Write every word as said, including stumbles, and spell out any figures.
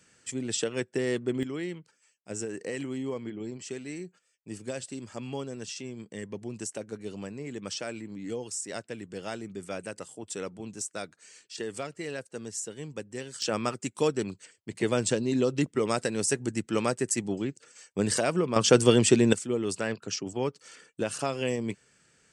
בשביל לשרת uh, במילואים, אז אלו יהיו המילואים שלי. נפגשתי עם המון אנשים uh, בבונדסטאג הגרמני, למשל עם יו"ר סיעת הליברלים בוועדת החוץ של הבונדסטאג, שהעברתי אליו את המסרים בדרך שאמרתי קודם, מכיוון שאני לא דיפלומט, אני עוסק בדיפלומטיה ציבורית, ואני חייב לומר שהדברים שלי נפלו על אוזניים קשובות, לאחר uh,